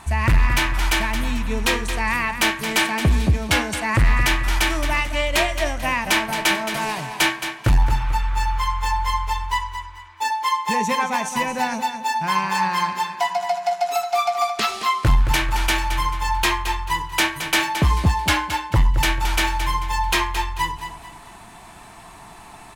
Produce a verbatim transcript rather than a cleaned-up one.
Amigo, vou sair, porque esse amigo vou sair. Tu vai querer jogar, vai jogar. G G na batida. Ah.